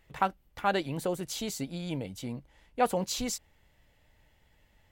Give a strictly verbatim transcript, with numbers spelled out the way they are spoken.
它它的营收是七十一亿美金，要从七十